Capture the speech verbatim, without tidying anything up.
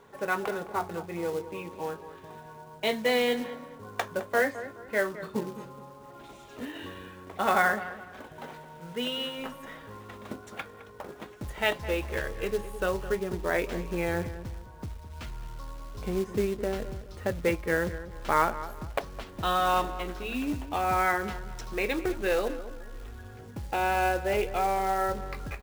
But I'm gonna pop in a video with these on. And then the first pair of boots are these Ted Baker. It is so freaking bright in here. Can you see that? Ted Baker box. Um, and these are made in Brazil. Uh, they are